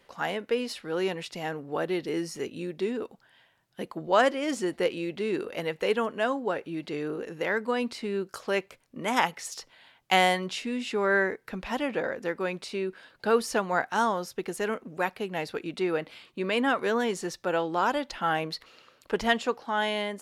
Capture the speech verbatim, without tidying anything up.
client base really understand what it is that you do. Like, what is it that you do? And if they don't know what you do, they're going to click next and choose your competitor. They're going to go somewhere else because they don't recognize what you do. And you may not realize this, but a lot of times potential clients,